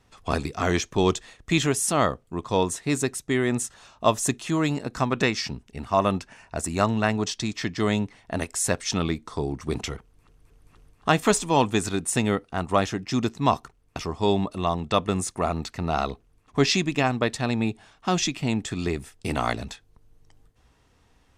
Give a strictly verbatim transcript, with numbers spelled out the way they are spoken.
While the Irish poet Peter Sirr recalls his experience of securing accommodation in Holland as a young language teacher during an exceptionally cold winter. I first of all visited singer and writer Judith Mock at her home along Dublin's Grand Canal, where she began by telling me how she came to live in Ireland.